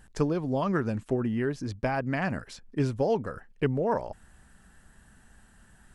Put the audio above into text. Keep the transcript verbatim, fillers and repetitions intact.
To live longer than forty years is bad manners, is vulgar, immoral.